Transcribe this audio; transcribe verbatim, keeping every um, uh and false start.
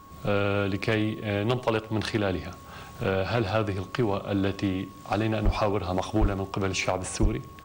لكي ننطلق من خلالها. هل هذه القوى التي علينا أن نحاورها مقبولة من قبل الشعب السوري؟